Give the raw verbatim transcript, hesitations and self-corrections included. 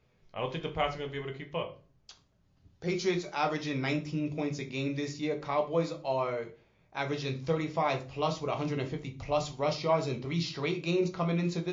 I don't think the Pats are going to be able to keep up. Patriots averaging nineteen points a game this year. Cowboys are averaging thirty-five plus with one hundred fifty plus rush yards in three straight games coming into this.